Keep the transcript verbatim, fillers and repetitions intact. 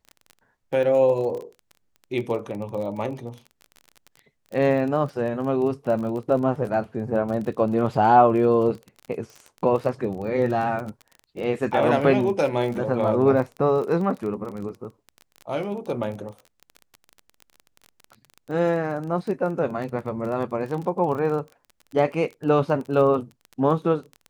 Pero, ¿y por qué no juegas Minecraft? Eh, no sé, no me gusta, me gusta más el arte, sinceramente, con dinosaurios, es, cosas que vuelan, eh, se te A ver, a mí me rompen gusta el las Minecraft, la verdad. armaduras, todo, es más chulo para mi gusto. A mí me gusta el Minecraft. Eh, no soy tanto de Minecraft, en verdad, me parece un poco aburrido, ya que los, an- los monstruos